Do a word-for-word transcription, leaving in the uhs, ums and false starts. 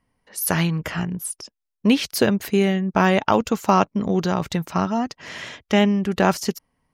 sein kannst. Nicht zu empfehlen bei Autofahrten oder auf dem Fahrrad, denn du darfst jetzt